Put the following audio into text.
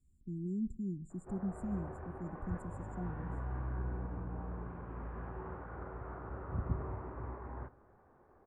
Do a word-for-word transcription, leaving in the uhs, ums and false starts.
For a long time she stood in silence before the princess's chambers.